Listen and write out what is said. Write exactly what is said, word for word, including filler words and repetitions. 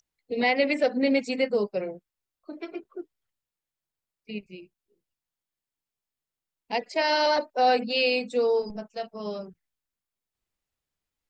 तो मैंने भी सपने में जीते दो करोड़। जी जी। अच्छा, अ, ये जो मतलब